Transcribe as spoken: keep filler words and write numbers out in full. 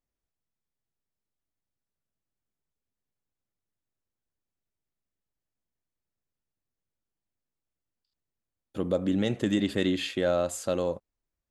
Probabilmente ti riferisci a Salò.